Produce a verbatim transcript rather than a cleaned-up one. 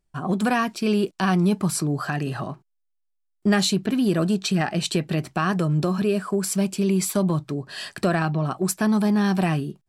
a odvrátili a neposlúchali ho. Naši prví rodičia ešte pred pádom do hriechu svetili sobotu, ktorá bola ustanovená v raji.